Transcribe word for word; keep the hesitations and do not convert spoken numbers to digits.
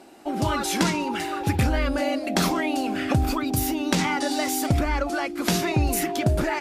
One dream, the glamour and the cream, a preteen adolescent battle like a fiend to get back